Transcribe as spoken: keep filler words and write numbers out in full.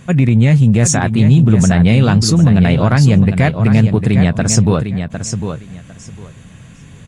dirinya hingga saat ini belum menanyai langsung mengenai orang yang dekat dengan putrinya tersebut.